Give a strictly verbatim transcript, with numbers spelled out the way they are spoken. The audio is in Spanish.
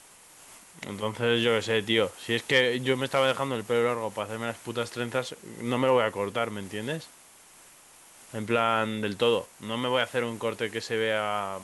Entonces, yo qué sé, tío. Si es que yo me estaba dejando el pelo largo para hacerme las putas trenzas, no me lo voy a cortar, ¿me entiendes? En plan, del todo. No me voy a hacer un corte que se vea